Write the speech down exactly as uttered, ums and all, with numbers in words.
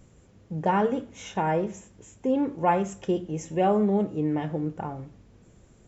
Garlic Chives Steamed Rice Cake is well known in my hometown